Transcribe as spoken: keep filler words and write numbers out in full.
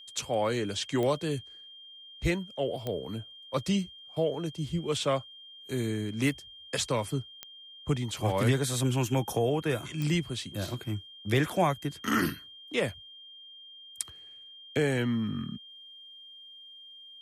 trøje eller skjorte hen over hårene. Og de hårene, de hiver så øh, lidt af stoffet på din trøje. Oh, det virker så som sådan små kroge der. Lige præcis. Ja, okay. Velcro-agtigt. Ja. Øhm,